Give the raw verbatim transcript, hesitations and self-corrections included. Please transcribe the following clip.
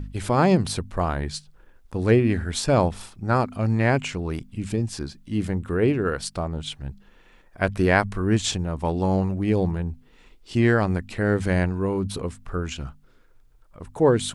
If I am surprised, the lady herself not unnaturally evinces even greater astonishment at the apparition of a lone wheelman here on the caravan roads of Persia. Of course,